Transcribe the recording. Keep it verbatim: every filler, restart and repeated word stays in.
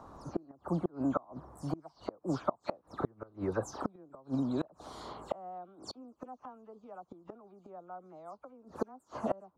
på grund av diverse orsaker. På grund av livet. På grund av livet. Eh, internet händer hela tiden och vi delar med oss av internet rätt